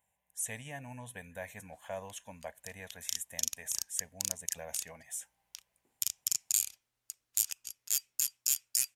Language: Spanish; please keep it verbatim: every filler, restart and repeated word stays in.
Serían unos vendajes mojados con bacterias resistentes, según las declaraciones.